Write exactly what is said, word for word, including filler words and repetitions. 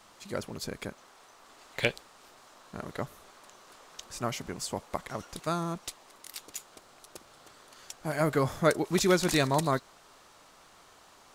if you guys want to take it. Okay. There we go. So now I should be able to swap back out to that. Alright, there we go. Right, which you guys for D M on, Mark?